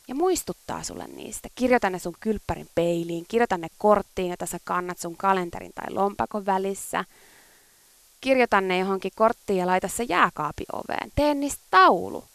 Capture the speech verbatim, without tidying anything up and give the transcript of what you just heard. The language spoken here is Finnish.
ja muistuttaa sulle niistä. Kirjoita ne sun kylppärin peiliin, kirjoita ne korttiin, jota sä kannat sun kalenterin tai lompakon välissä. Kirjoita ne johonkin korttiin ja laita se jääkaapin oveen. Tee niistä taulu.